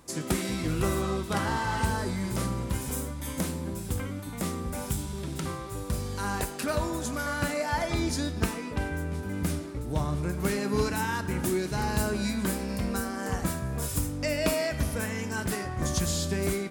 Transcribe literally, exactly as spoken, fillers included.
to be loved by you. I close my eyes at night, wondering where would I be without you in mind. Everything I did was just stay